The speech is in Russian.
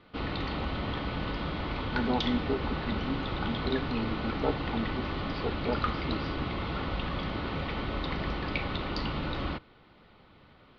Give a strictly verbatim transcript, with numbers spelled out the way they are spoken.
Мы должны только предъявить конкретный результат по двести пятьдесят пятой сессии.